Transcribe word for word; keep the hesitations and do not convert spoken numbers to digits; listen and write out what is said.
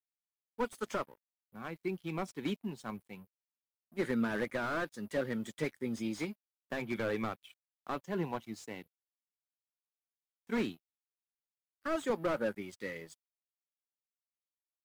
What's the trouble? I think he must have eaten something. Give him my regards and tell him to take things easy. Thank you very much. I'll tell him what you said. Three. How's your brother these days?